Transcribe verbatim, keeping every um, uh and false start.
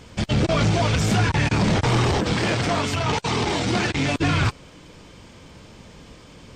Boys want the sound. Here comes the